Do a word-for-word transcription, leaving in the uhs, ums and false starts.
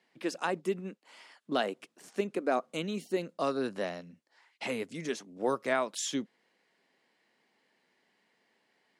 because I didn't like think about anything other than, hey, if you just work out super